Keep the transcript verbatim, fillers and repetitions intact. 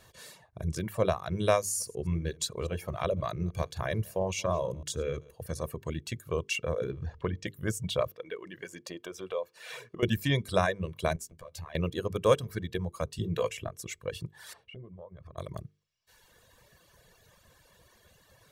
ein sinnvoller Anlass, um mit Ulrich von Allemann, Parteienforscher und äh, Professor für Politikwirtschaft, äh, Politikwissenschaft an der Universität Düsseldorf, über die vielen kleinen und kleinsten Parteien und ihre Bedeutung für die Demokratie in Deutschland zu sprechen. Schönen guten Morgen, Herr von Allemann.